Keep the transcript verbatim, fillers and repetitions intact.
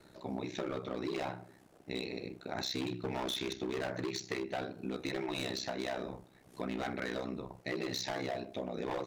como hizo el otro día, eh, así como si estuviera triste y tal. Lo tiene muy ensayado con Iván Redondo. Él ensaya el tono de voz